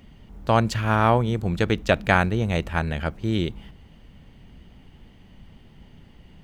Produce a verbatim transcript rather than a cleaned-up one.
ตอนเช้าอย่างนี้ผมจะไปจัดการได้ยังไงทันนะครับพี่